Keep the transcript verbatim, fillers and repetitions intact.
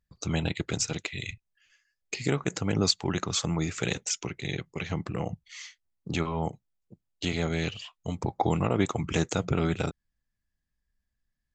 También hay que pensar que, que creo que también los públicos son muy diferentes, porque, por ejemplo, yo llegué a ver un poco, no la vi completa, pero vi la